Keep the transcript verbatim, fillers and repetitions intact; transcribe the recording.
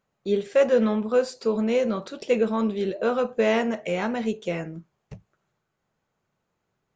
Il fait de nombreuses tournées dans toutes les grandes villes européennes et américaines.